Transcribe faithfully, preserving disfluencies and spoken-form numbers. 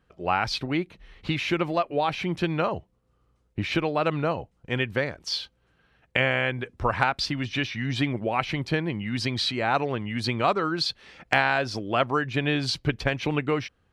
last week, he should have let Washington know. He should have let him know in advance. And perhaps he was just using Washington and using Seattle and using others as leverage in his potential negotiation.